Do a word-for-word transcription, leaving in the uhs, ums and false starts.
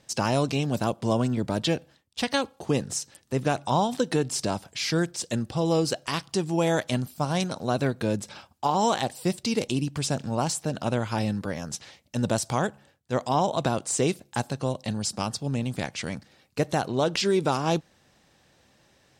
Style game without blowing your budget? Check out Quince. They've got all the good stuff, shirts and polos, activewear, and fine leather goods, all at fifty to eighty percent less than other high-end brands. And the best part? They're all about safe, ethical, and responsible manufacturing. Get that luxury vibe